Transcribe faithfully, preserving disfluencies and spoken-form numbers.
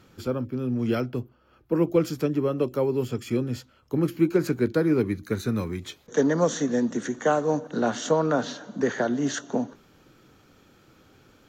Empezaron pines muy alto, por lo cual se están llevando a cabo dos acciones, como explica el secretario David Kersenovich. Tenemos identificado las zonas de Jalisco